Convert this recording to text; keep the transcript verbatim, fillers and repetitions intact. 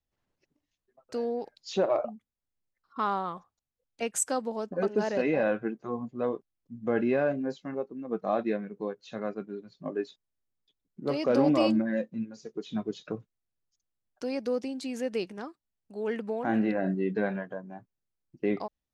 तो अच्छा। हाँ, टैक्स का बहुत अरे तो पंगा सही है रहता है। यार, फिर तो मतलब बढ़िया इन्वेस्टमेंट का तुमने बता दिया मेरे को, अच्छा खासा बिजनेस नॉलेज। तो मतलब ये दो करूंगा अब तीन मैं इनमें से कुछ ना कुछ तो। तो ये दो तीन चीजें देखना, गोल्ड हाँ बॉन्ड जी हाँ जी, डन है डन है। ठीक।